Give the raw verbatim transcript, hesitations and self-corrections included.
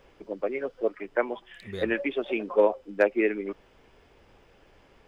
compañeros, porque estamos Bien. en el piso cinco de aquí del minuto.